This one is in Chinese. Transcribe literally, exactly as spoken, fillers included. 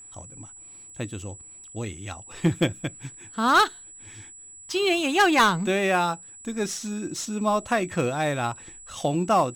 好的嘛。他就说我也要啊，金人也要养？对呀、啊，这个狮狮猫太可爱啦，红到